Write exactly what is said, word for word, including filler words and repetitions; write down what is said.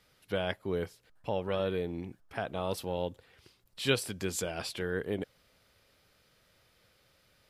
back with Paul Rudd and Patton Oswalt, just a disaster. And